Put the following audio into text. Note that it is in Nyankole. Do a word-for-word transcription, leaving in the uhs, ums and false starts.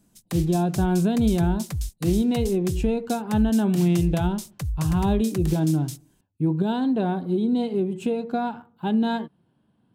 erya Tanzania eine ebicweka ana na mwenda ahari igana. Uganda eine ebicweka ana.